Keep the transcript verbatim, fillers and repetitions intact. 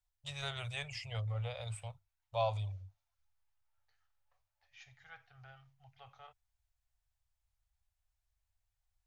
gidilebilir diye düşünüyorum. Öyle en son bağlayayım dedim. Teşekkür ettim, ben mutlaka